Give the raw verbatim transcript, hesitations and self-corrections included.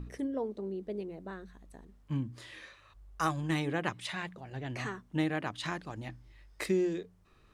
ขึ้นลงตรงนี้เป็นยังไงบ้างคะอาจารย์อืมเอาในระดับชาติก่อนแล้วกันเนาะในระดับชาติก่อนเนี่ยคือ